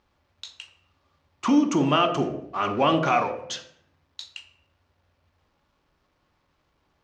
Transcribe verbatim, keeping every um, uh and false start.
two tomato and one carrot.